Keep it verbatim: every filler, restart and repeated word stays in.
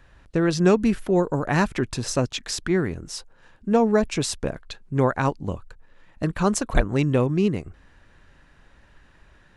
There is no before or after to such experience, no retrospect nor outlook, and consequently no meaning.